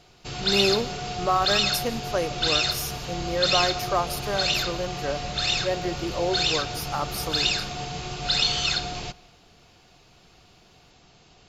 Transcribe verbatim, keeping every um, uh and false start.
New, modern tinplate works in nearby Trostre and Trilindra rendered the old works obsolete.